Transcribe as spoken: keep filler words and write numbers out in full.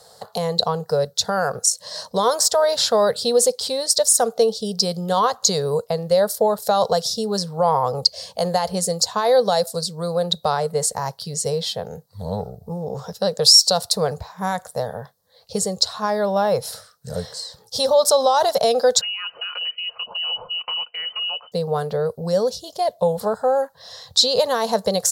and on good terms. Long story short, he was accused of something he did not do and therefore felt like he was wronged and that his entire life was ruined by this accusation. Whoa. Ooh, I feel like there's stuff to unpack there. His entire life. Yikes. He holds a lot of anger to They wonder, will he get over her? G and I have been